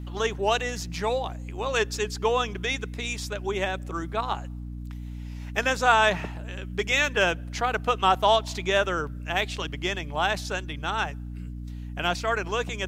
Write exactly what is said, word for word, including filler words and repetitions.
what is joy? Well, it's, it's going to be the peace that we have through God. And as I began to try to put my thoughts together, actually beginning last Sunday night, and I started looking at